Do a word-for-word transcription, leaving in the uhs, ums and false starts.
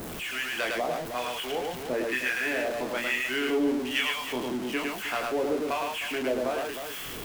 Je suis de la glace, François. Ça a été donné à la compagnie Euro Bio Construction. À Bois de Pâte, chemin de la Glace.